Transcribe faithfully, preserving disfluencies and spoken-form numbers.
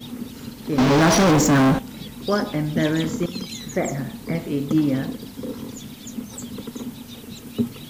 Okay, the last one is uh, what embarrassing fad, huh? F A D, uh.